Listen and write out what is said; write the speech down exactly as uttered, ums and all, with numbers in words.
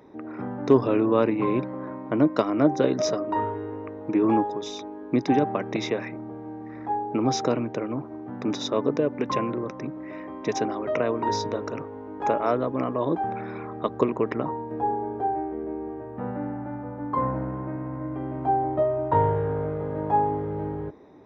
तो हळूवार येईल आणि कानात जाईल सांग, भिवू नकोस, मी तुझ्या पाठीशी आहे. नमस्कार मित्रांनो, तुमचं स्वागत आहे आपल्या चॅनलवरती, ज्याचं नाव आहे ट्रॅव्हल विथ सुधाकर. तर आज आपण आलो आहोत अक्कलकोटला.